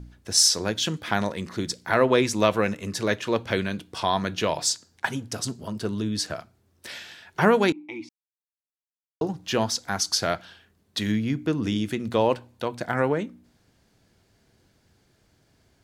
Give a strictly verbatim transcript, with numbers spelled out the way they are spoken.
The selection panel includes Arroway's lover and intellectual opponent Parma Joss, and he doesn't want to lose her. Arroway Joss asks her, "Do you believe in God, Doctor Arroway?"